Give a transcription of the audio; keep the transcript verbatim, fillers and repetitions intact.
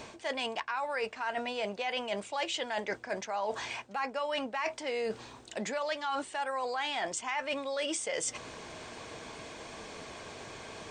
strengthening our economy and getting inflation under control by going back to drilling on federal lands, having leases.